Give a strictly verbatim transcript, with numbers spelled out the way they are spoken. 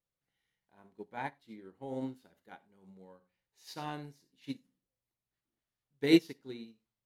Um, go back to your homes. I've got no more sons. She basically